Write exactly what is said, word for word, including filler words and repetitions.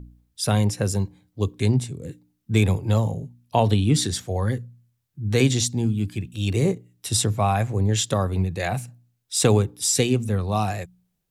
Science hasn't looked into it. They don't know all the uses for it. They just knew you could eat it to survive when you're starving to death. So it saved their life.